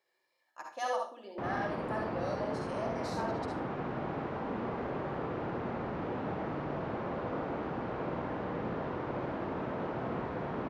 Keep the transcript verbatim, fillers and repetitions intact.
Aquela culinária italiana de é deixar de